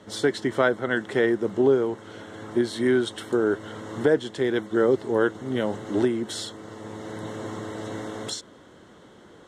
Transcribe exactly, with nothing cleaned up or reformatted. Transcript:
sixty-five hundred K, the blue, is used for vegetative growth, or, you know, leaves.